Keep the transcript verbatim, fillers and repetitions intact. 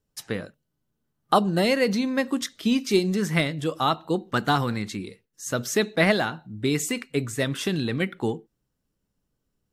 Pair. अब नए regime में कुछ की चेंजेस हैं जो आपको पता होने चाहिए। सबसे पहला, बेसिक एग्जेम्पशन लिमिट को